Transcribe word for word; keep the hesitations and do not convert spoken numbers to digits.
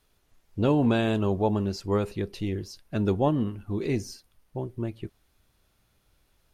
No man or woman is worth your tears, and the one who is won't make you cry.